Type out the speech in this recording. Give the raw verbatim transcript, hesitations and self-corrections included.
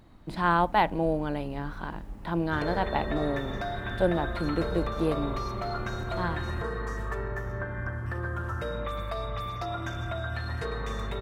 เช้าแปดโมงอะไรอย่างเงี้ยค่ะทำงานตั้งแต่แปดโมงจนแบบถึงดึกๆเย็นใช่